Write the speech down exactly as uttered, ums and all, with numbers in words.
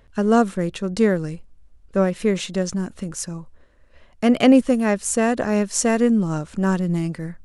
I love Rachel dearly, though I fear she does not think so. And anything I have said, I have said in love, not in anger.